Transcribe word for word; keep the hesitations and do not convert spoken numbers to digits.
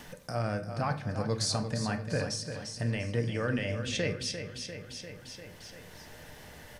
a document that looks something like this and named it Your Name Shapes.